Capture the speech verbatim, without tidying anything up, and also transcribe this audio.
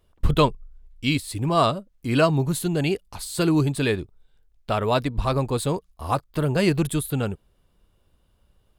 అద్భుతం! ఈ సినిమా ఇలా ముగుస్తుందని అస్సలు ఊహించలేదు. తర్వాతి భాగం కోసం ఆత్రంగా ఎదురుచూస్తున్నాను.